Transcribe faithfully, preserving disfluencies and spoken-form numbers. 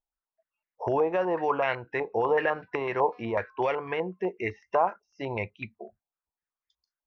Juega de volante o delantero y actualmente está sin equipo.